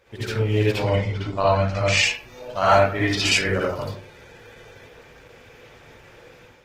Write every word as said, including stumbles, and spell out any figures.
میتونی یه توهین تو کامنتاش تا هر پیجی شوی بکن.